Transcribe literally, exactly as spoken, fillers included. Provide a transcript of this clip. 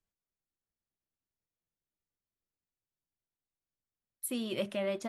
Sí, es que de hecho